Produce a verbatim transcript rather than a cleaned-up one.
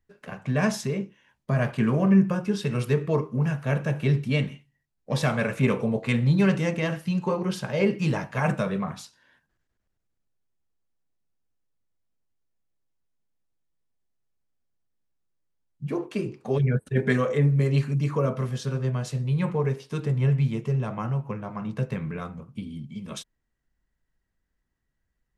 a clase para que luego en el patio se los dé por una carta que él tiene. O sea, me refiero, como que el niño le tenía que dar cinco euros a él y la carta además. Yo qué coño sé, pero él me dijo, dijo la profesora además, el niño pobrecito tenía el billete en la mano con la manita temblando y, y no sé.